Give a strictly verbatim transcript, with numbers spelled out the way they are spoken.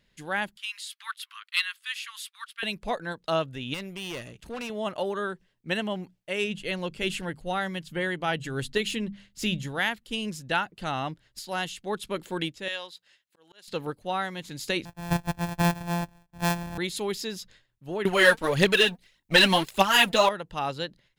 DraftKings Sportsbook, an official sports betting partner of the N B A. twenty-one older, minimum age and location requirements vary by jurisdiction. See DraftKings.com slash sportsbook for details for a list of requirements and state resources. Void where prohibited. Minimum five dollars deposit.